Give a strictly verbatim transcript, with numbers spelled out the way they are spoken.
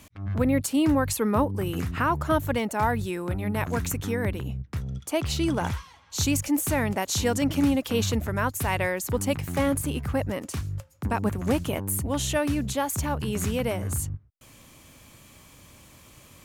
When your team works remotely, how confident are you in your network security? Take Sheila. She's concerned that shielding communication from outsiders will take fancy equipment. But with Wickets, we'll show you just how easy it is.